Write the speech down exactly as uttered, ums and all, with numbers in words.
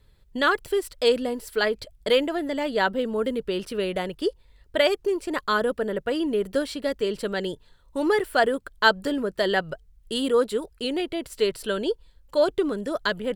Northwest airlines flight రెండువందల యాభై మూడుని పేల్చివేయడానికి ప్రయత్నించిన ఆరోపణలపై నిర్దోషిగా తేల్చమని ఉమర్ ఫరూక్ అబ్దుల్ముతల్లబ్ ఈ రోజు యునైటెడ్ స్టేట్స్లోని కోర్టు ముందు అభ్యర్థించారు.